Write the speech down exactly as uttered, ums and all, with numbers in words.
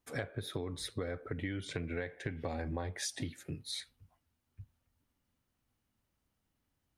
episodes were produced and directed by Mike Stephens.